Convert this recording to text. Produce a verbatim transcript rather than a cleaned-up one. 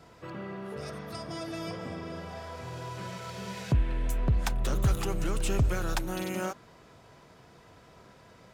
Так как люблю тебя, родная.